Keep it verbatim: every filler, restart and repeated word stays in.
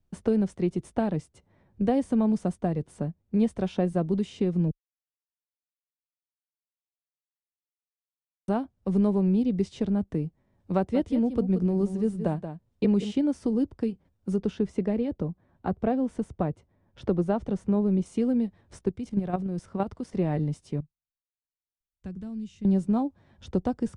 Достойно встретить старость, да и самому состариться, не страшась за будущее внук. За, в новом мире без черноты. В ответ, в ответ ему, ему подмигнула звезда, звезда, и мужчина с улыбкой, затушив сигарету, отправился спать, чтобы завтра с новыми силами вступить в неравную схватку с реальностью. Тогда он еще не знал, что так и